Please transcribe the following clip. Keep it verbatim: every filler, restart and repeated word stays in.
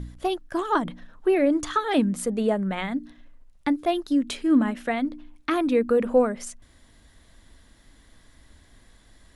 "Thank God! We are in time," said the young man. "And thank you too, my friend, and your good horse."